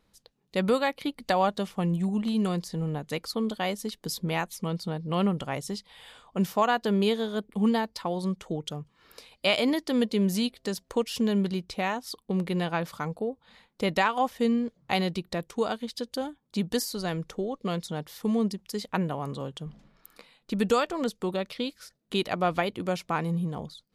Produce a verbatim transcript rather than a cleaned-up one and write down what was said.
Der Bürgerkrieg dauerte von Juli neunzehnhundertsechsunddreißig bis März neunzehnhundertneununddreißig und forderte mehrere hunderttausend Tote. Er endete mit dem Sieg des putschenden Militärs um General Franco, der daraufhin eine Diktatur errichtete, die bis zu seinem Tod neunzehnhundertfünfundsiebzig andauern sollte. Die Bedeutung des Bürgerkriegs geht aber weit über Spanien hinaus.